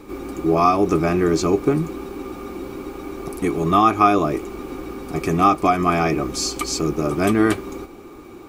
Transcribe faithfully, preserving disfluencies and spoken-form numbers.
while the vendor is open, it will not highlight. I cannot buy my items. So the vendor